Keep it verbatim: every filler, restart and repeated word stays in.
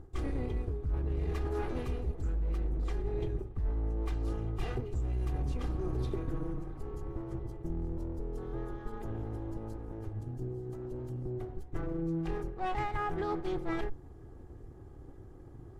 When I'm looking for